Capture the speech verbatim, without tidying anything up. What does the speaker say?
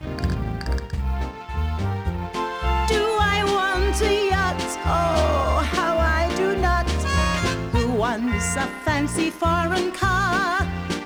Do I want a yacht? Oh, how I do not. Who wants a fancy foreign car?